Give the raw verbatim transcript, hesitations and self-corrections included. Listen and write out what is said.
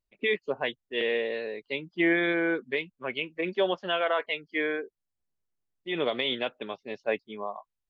研究室入って、研究、勉、まあ、勉勉強もしながら研究っていうのがメインになってますね、最近は。